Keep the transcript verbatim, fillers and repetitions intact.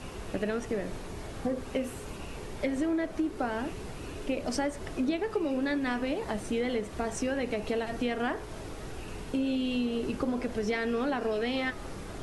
La tenemos que ver. Es, es de una tipa que, o sea, es, llega como una nave así del espacio de que aquí a la Tierra y, y como que pues ya, ¿no? La rodea